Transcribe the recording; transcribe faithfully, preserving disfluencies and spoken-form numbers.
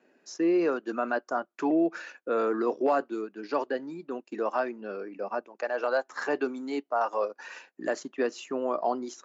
C'est euh, demain matin tôt euh, le roi de, de Jordanie, donc il aura, une, il aura donc un agenda très dominé par euh, la situation en Israël.